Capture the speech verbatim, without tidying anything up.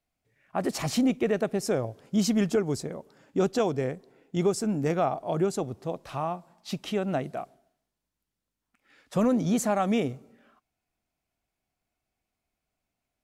아주 자신 있게 대답했어요. 이십일 절 보세요. 여짜오되 이것은 내가 어려서부터 다 지키었나이다. 저는 이 사람이